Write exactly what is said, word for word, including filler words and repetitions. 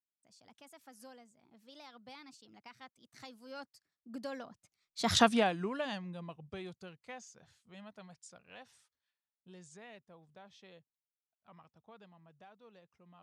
של הכסף הזול הזה, הביא להרבה אנשים לקחת התחייבויות גדולות. שעכשיו יעלו להם גם הרבה יותר כסף, ואם אתה מצרף לזה את העובדה שאמרת קודם, המדד עולה, כלומר,